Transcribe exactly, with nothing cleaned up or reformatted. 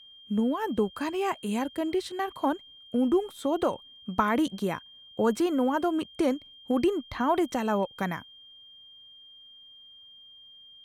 ᱱᱚᱶᱟ ᱫᱳᱠᱟᱱ ᱨᱮᱭᱟᱜ ᱮᱭᱟᱨ ᱠᱚᱱᱰᱤᱥᱚᱱᱟᱨ ᱠᱷᱚᱱ ᱩᱰᱩᱠ ᱥᱚ ᱫᱚ ᱵᱟᱹᱲᱤᱡ ᱜᱮᱭᱟ ᱚᱡᱮ ᱱᱚᱶᱟ ᱫᱚ ᱢᱤᱫᱴᱟᱝ ᱦᱩᱰᱤᱧ ᱴᱷᱟᱶ ᱨᱮ ᱪᱟᱞᱟᱣᱚᱜ ᱠᱟᱱᱟ ᱾